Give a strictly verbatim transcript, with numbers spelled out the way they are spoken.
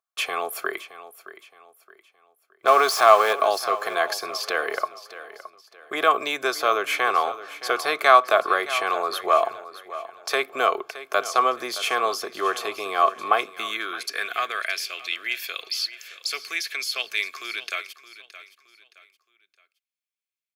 channel three, channel three, channel three, channel three. Notice how it also connects in stereo. We don't need this other channel, so take out that right channel as well. Take note that some of these channels that you are taking out might be used in other S L D refills, so please consult the included document.